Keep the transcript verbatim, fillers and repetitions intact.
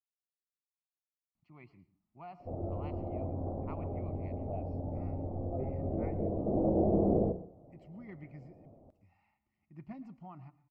Situation. Wes, I'll ask you, how would you have handled this? Mm, man, I, it's weird because it, it depends upon how